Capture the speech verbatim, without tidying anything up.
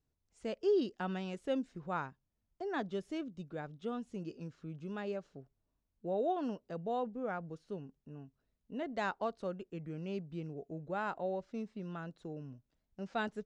Sɛ iyi amanyɛsɛm fi hɔ a, ɛna Joseph de Graaf Johnson yɛ mfiridwumayɛfo. Wɔwoo no Ɛbɔɔ-berɛ bosom no, ne da a ɔtɔ do aduonu abien wɔ Oguaa a ɔwɔ Finfin Mantɔɔ mu. Mfante